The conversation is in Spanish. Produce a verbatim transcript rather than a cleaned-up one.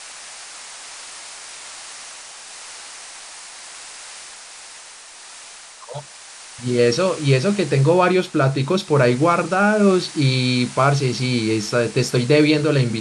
Y eso, y eso que tengo varios platicos por ahí guardados y parce, sí, esta- te estoy debiendo la invitación.